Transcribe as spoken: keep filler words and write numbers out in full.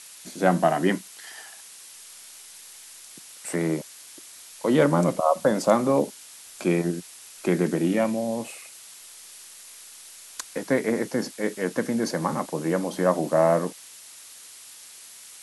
sean para bien. Sí. Oye, hermano, estaba pensando que, que deberíamos, este, este, este fin de semana podríamos ir a jugar